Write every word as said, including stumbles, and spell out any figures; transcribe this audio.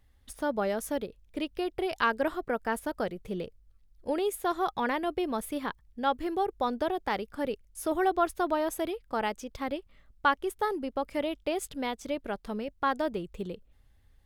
ବର୍ଷ ବୟସରେ କ୍ରିକେଟରେ ଆଗ୍ରହ ପ୍ରକାଶ କରିଥିଲେ । ଉଣେଇଶଶହ ଅଣାନବେ ମସିହା ନଭେମ୍ବର ପନ୍ଦର ତାରିଖରେ ଷୋହଳ ବର୍ଷ ବୟସରେ କରାଚିଠାରେ ପାକିସ୍ତାନ ବିପକ୍ଷରେ ଟେଷ୍ଟ ମ୍ୟାଚରେ ପ୍ରଥମେ ପାଦ ଦେଇଥିଲେ ।